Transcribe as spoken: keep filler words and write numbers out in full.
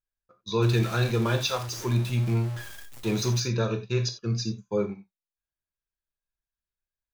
sollte in allen Gemeinschaftspolitiken dem Subsidiaritätsprinzip folgen.